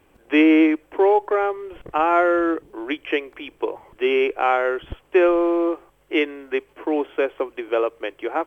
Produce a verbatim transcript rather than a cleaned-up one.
The programs are reaching people. They are still in the process of development. You have